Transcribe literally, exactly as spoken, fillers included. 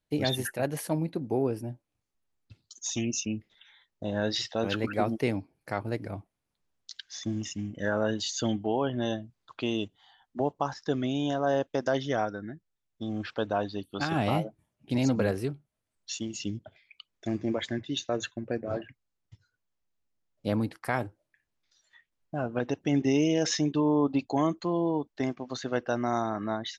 E as Você estradas são muito boas, né? Sim, sim. É, as Então é estradas legal costumam. ter um carro legal. Sim, sim. Elas são boas, né? Porque boa parte também ela é pedagiada, né? Tem uns pedágios aí que você Ah, é? paga. Que nem no Sim, Brasil? sim, sim. Então tem bastante estradas com pedágio. E é muito caro? Ah, vai depender assim do de quanto tempo você vai estar na, na